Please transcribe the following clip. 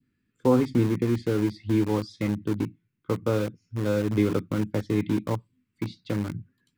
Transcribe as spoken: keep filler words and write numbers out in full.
For his military service he was sent to the propeller development facility of Fischamend.